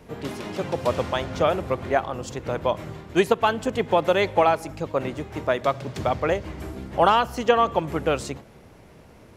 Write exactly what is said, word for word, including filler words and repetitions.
शिक्षक पद पर चयन प्रक्रिया अनुष्ठित हो। दुईश पांचटी पदरे कला शिक्षक नियुक्ति पाइबा बेले अणाशी जन कंप्यूटर